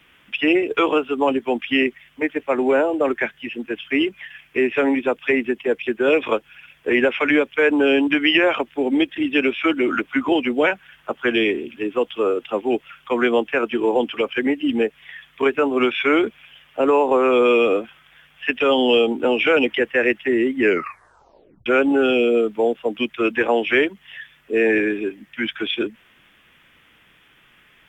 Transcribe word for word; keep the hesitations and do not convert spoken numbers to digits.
Heureusement, les pompiers n'étaient pas loin, dans le quartier Saint-Esprit, et cinq minutes après, ils étaient à pied d'œuvre. Il a fallu à peine une demi-heure pour maîtriser le feu, le, le plus gros du moins. Après, les, les autres travaux complémentaires dureront tout l'après-midi, mais pour éteindre le feu. Alors, euh, c'est un, un jeune qui a été arrêté hier. Jeune, euh, bon, sans doute dérangé, et plus que ce...